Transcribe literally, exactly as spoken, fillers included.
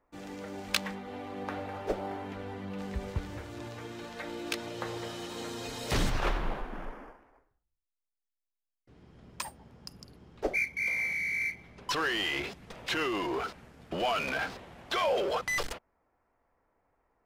Three, two, one, go!